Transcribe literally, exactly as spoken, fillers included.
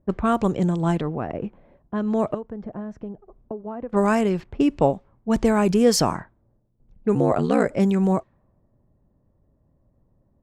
the problem in a lighter way. I'm more open to asking a wider variety of people what their ideas are. You're more alert and you're more